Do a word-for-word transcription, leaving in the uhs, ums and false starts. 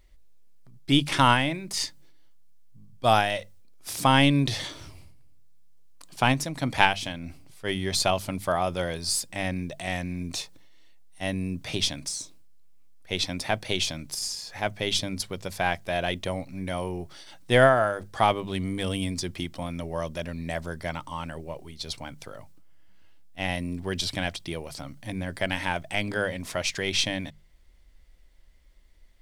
be kind, but find find some compassion for yourself and for others, and and and patience. Patience. Have patience. Have patience with the fact that I don't know. There are probably millions of people in the world that are never going to honor what we just went through. And we're just going to have to deal with them. And they're going to have anger and frustration.